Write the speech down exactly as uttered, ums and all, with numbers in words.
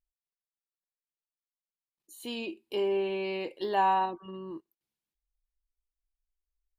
Sí, eh, la, mm,